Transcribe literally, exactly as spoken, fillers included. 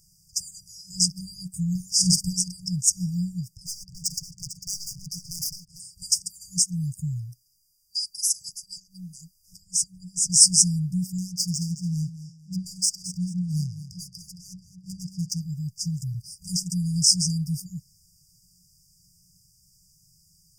Suzanne